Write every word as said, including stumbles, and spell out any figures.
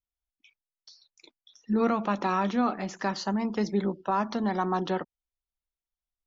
L'uropatagio è scarsamente sviluppato nella maggior